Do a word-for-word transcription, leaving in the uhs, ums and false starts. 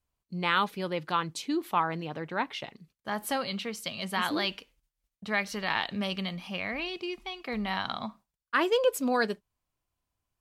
now feel they've gone too far in the other direction. That's so interesting. Is that mm-hmm. like directed at Meghan and Harry, do you think, or no? I think it's more that